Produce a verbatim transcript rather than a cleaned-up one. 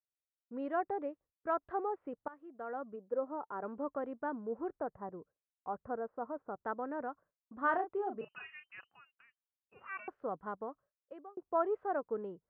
ମିରଟରେ ପ୍ରଥମ ସିପାହୀ ଦଳ ବିଦ୍ରୋହ ଆରମ୍ଭ କରିବା ମୁହୂର୍ତ୍ତଠାରୁ ଅଠରଶହ ସତାବନର ଭାରତୀୟ ସ୍ୱଭାବ ଏବଂ ପରିସରକୁ ନେଇ